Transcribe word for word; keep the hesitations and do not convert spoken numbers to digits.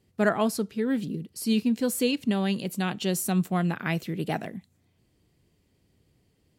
but are also peer-reviewed, so you can feel safe knowing it's not just some form that I threw together.